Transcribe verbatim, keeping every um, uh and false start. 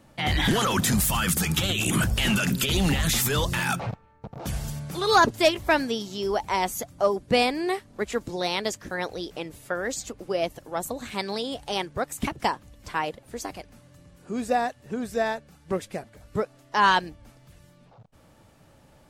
one oh two point five The Game and the Game Nashville app. A little update from the U S Open. Richard Bland is currently in first with Russell Henley and Brooks Koepka tied for second. Who's that? Who's that? Brooks Koepka. Bro- um,